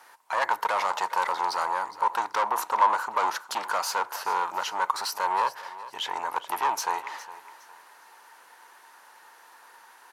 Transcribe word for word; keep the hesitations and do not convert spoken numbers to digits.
A jak wdrażacie te rozwiązania? Bo tych domów to mamy chyba już kilkaset w naszym ekosystemie, jeżeli nawet nie więcej.